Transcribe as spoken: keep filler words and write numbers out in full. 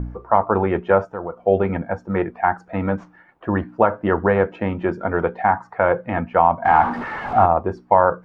but properly adjust their withholding and estimated tax payments to reflect the array of changes under the Tax Cut and Job Act. Uh, this part